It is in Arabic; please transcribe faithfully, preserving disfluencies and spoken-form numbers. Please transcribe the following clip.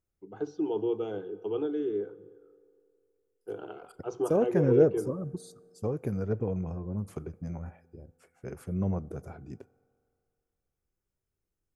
بحس الموضوع ده يعني، طب انا ليه يعني اسمع سواء حاجه كان هي الراب كده؟ سواء بص سواء كان الراب او المهرجانات، فالاتنين واحد يعني في, في, في النمط ده تحديدا.